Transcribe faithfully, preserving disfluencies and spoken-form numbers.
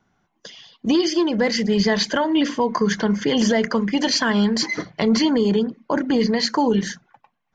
These universities are strongly focused on fields like computer science, engineering, or business schools.